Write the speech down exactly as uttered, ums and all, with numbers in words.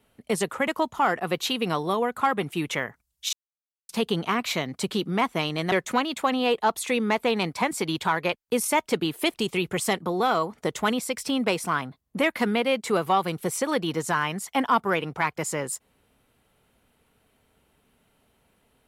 is a critical part of achieving a lower carbon future. Shell is taking action to keep methane in their twenty twenty-eight upstream methane intensity target is set to be fifty-three percent below the twenty sixteen baseline. They're committed to evolving facility designs and operating practices